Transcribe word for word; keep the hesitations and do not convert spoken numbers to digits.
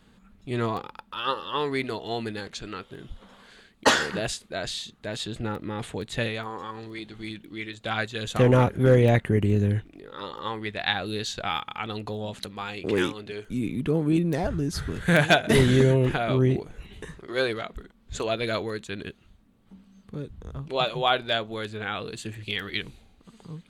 You know, I, I don't read no almanacs or nothing. You know, that's that's that's just not my forte. I don't, I don't read the read, Reader's Digest. They're not read, very accurate either. I, I don't read the Atlas. I, I don't go off the Mayan Wait, calendar. You you don't read an Atlas? yeah, you don't uh, read. Really, Robert? So why they got words in it? But uh, why why did they have words in Atlas if you can't read them?